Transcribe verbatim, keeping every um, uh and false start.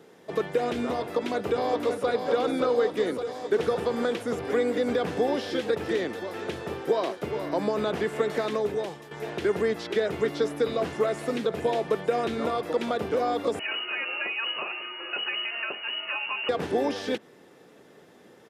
But don't knock on my door, cause I don't know again. The government is bringing their bullshit again. What? I'm on a different kind of war. The rich get richer, still oppressing the poor. But don't knock on my door, cause their bullshit.